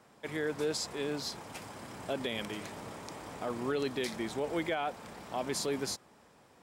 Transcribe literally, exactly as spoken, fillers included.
Right here, this is a dandy. I really dig these. What we got, obviously this